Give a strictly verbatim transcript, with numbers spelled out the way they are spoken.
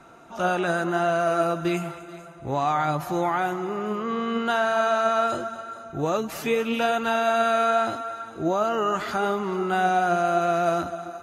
لنا به واعف عنا واغفر لنا وارحمنا